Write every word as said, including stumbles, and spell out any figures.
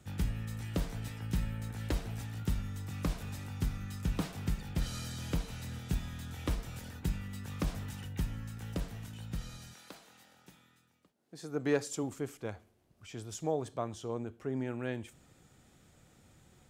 This is the B S two fifty, which is the smallest bandsaw in the premium range.